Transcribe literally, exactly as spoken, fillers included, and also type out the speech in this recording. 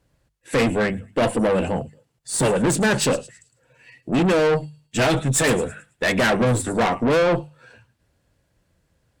favoring Buffalo at home. So in this matchup, we know Jonathan Taylor, that guy runs the rock well.